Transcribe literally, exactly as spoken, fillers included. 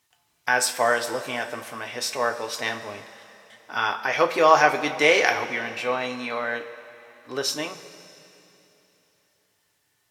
as far as looking at them from a historical standpoint. Uh, I hope you all have a good day. I hope you're enjoying your listening.